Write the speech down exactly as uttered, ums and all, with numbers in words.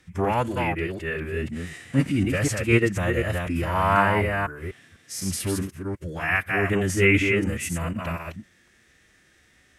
broadly addictive. It might be investigated by the F B I or some sort of black organization that's not, not